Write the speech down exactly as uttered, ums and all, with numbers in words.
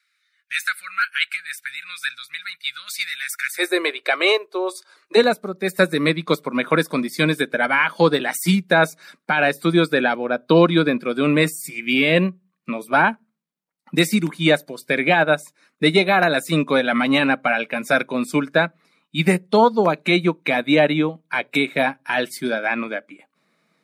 De esta forma hay que despedirnos del dos mil veintidós y de la escasez de medicamentos, de las protestas de médicos por mejores condiciones de trabajo, de las citas para estudios de laboratorio dentro de un mes, si bien nos va, de cirugías postergadas, de llegar a las cinco de la mañana para alcanzar consulta y de todo aquello que a diario aqueja al ciudadano de a pie.